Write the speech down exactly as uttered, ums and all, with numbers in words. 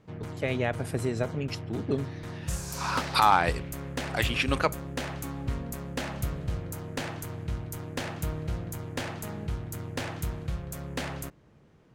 Porque a I A é pra fazer exatamente tudo? Ah, a gente nunca...